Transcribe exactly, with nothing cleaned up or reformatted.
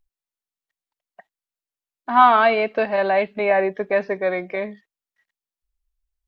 हाँ ये तो है, लाइट नहीं आ रही तो कैसे करेंगे।